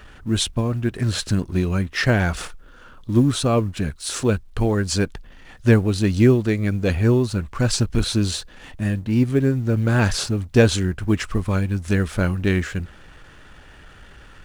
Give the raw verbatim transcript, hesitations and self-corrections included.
responded instantly like chaff. Loose objects fled towards it. There was a yielding in the hills and precipices, and even in the mass of desert which provided their foundation.